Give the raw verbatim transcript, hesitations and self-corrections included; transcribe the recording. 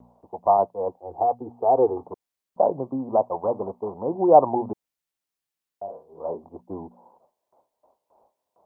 podcast, and happy Saturday. It's starting to be like a regular thing. Maybe we ought to move to Saturday, right? Just do